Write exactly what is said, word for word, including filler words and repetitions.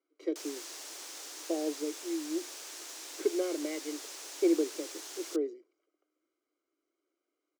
catches balls that you could not imagine anybody catching. It's crazy.